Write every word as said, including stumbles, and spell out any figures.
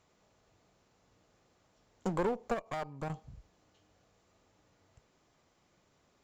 группа абба